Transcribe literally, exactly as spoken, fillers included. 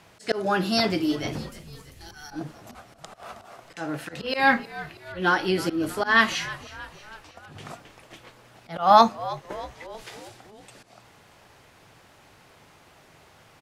Let's go one-handed even. Um, cover for here. We're not using the flash at all.